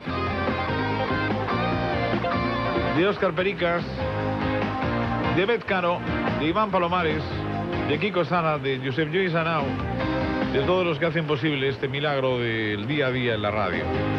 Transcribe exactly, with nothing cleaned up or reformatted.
de Óscar Pericas, de Bet Caro, de Iván Palomares, de Kiko Sana, de Josep Lluís Anao, de todos los que hacen posible este milagro del día a día en la radio.